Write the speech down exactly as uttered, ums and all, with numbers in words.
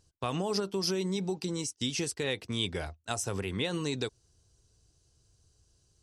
Поможет уже не букинистическая книга, а современный документ.